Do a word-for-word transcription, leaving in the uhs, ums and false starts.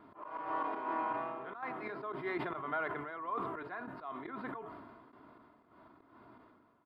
Tonight, the Association of American Railroads presents a musical...